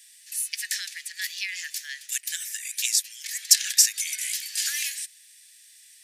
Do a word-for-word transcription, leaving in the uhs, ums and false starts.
It's a conference. I'm not here to have fun. But nothing is more intoxicating. I am...